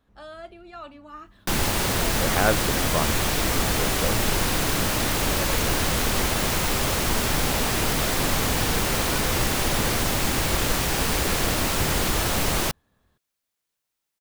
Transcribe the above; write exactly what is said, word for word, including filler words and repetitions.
เออนิวยอร์กดีวะ Have some fun.